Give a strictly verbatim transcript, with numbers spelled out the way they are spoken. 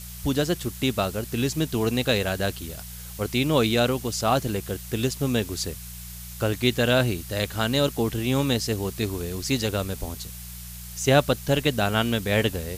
पूजा से छुट्टी पाकर तिलिस्म तोड़ने का इरादा किया और तीनों अय्यारों को साथ लेकर तिलिस्म में घुसे। कल की तरह ही तहखाने और कोठरियों में से होते हुए उसी जगह में पहुंचे। स्याह पत्थर के दालान में बैठ गए